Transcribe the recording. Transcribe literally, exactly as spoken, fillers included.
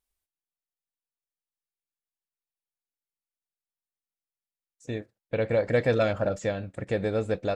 Sí, pero creo, creo que es la mejor opción, porque dedos de plata